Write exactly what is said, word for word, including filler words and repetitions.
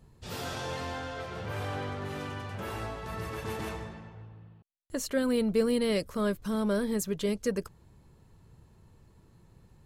Australian billionaire Clive Palmer has rejected the